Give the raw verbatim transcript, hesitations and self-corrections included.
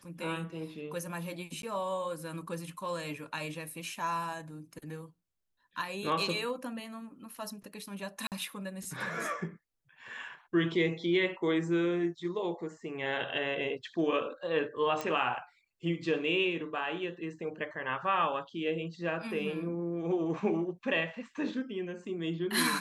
Ah, Tem entendi. coisa mais religiosa, no coisa de colégio, aí já é fechado, entendeu? Aí Nossa, eu também não, não faço muita questão de ir atrás quando é nesse caso. porque aqui é coisa de louco, assim. É, é, tipo, é, lá, sei lá, Rio de Janeiro, Bahia, eles têm o pré-carnaval. Aqui a gente já tem Uhum. o, o pré-festa junina, assim, mês junino.